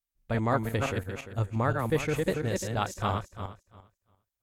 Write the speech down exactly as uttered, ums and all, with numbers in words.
by Mark Fisher of mark fisher fitness dot com.